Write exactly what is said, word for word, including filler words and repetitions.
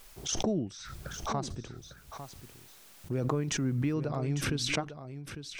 schools, schools hospitals, hospitals. We are going to rebuild our infrastructure.